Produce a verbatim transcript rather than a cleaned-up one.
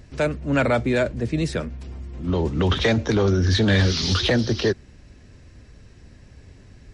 Una rápida definición. Lo, lo urgente, las decisiones urgentes que